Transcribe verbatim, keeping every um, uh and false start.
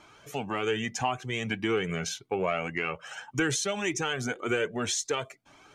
Brother, you talked me into doing this a while ago. There's so many times that, that we're stuck